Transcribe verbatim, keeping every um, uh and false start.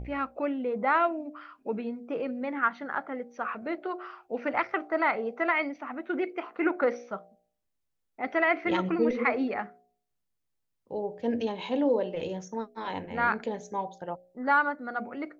فيها كل ده وبينتقم منها عشان قتلت صاحبته. وفي الاخر طلع ايه؟ طلع ان صاحبته دي بتحكي له قصة، يعني طلع الفيلم يعني كله مش كل حقيقة. وكان يعني حلو ولا ايه؟ اصل انا يعني لا ممكن اسمعه بصراحة. لا ما ما انا بقولك